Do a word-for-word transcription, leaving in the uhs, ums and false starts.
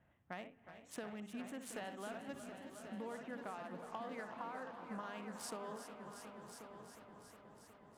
Right? So when Jesus said, love the Lord your God with all your heart, mind, soul,